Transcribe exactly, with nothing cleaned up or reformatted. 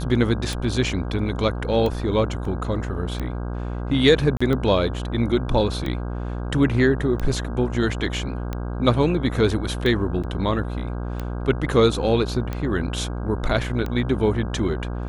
been of a disposition to neglect all theological controversy, he yet had been obliged, in good policy, to adhere to episcopal jurisdiction, not only because it was favorable to monarchy, but because all its adherents were passionately devoted to it